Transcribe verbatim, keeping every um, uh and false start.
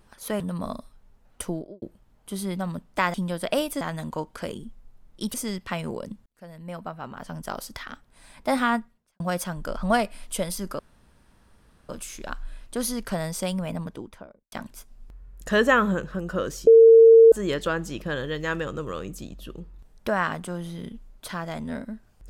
所以那么突兀，就是那么大家听就是哎，这他能够可以，一定是潘裕文，可能没有办法马上知道是他，但他很会唱歌，很会诠释歌歌曲啊，就是可能声音没那么独特这样子。可是这样很很可惜，自己的专辑可能人家没有那么容易记住。对啊，就是差在那儿。